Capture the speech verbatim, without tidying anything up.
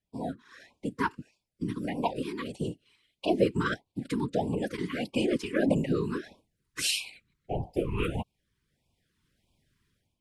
đi tập mà không năng động như thế này thì cái việc mà trong một tuần mình có thể là hai ký là chuyện rất bình thường á.